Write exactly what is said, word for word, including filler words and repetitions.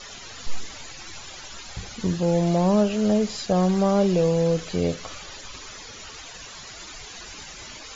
бумажный самолетик.